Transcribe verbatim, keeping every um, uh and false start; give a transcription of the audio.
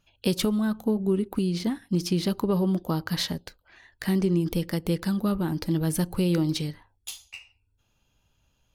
eky'omwaka ogu gurikwija nikiija kubaho omu kwa kashatu kandi ninteekateeka ngu abantu nibaza kweyongyera.